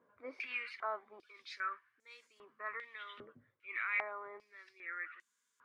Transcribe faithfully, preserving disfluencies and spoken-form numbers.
This use of the intro may be better known in Ireland than the original.